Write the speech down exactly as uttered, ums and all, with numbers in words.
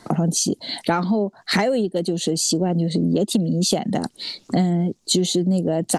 早上起。然后还有一个就是习惯就是也挺明显的，嗯、呃，就是那个早